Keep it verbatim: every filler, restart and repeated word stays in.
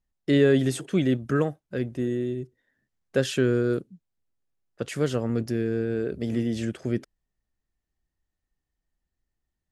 Et heu, il est surtout il est blanc avec des taches, heu, enfin, tu vois, genre en mode, heu, mais il est je le trouvais